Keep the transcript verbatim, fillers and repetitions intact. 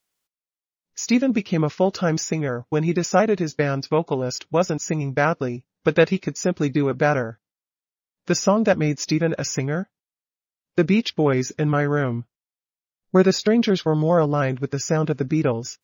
Steven became a full-time singer when he decided his band's vocalist wasn't singing badly, but that he could simply do it better. The song that made Steven a singer? The Beach Boys' In My Room. Where the Strangers were more aligned with the sound of the Beatles,